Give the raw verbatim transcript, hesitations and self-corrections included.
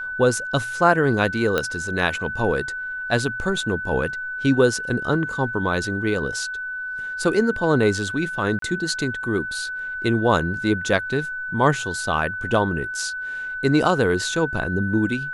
was a flattering idealist as a national poet. As a personal poet, he was an uncompromising realist. So in the Polonaises, we find two distinct groups. In one, the objective, martial side predominates. In the other is Chopin, the moody,